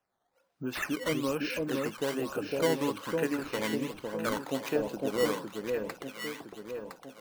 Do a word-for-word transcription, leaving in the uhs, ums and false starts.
Monsieur Hamoche était allé comme tant d'autres Californiens à la conquête de l'or.